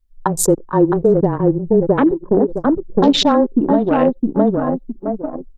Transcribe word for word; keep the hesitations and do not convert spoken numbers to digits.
I said, I will do that, I will do that, and of course, and of course I shall keep my word, keep my word, keep my word.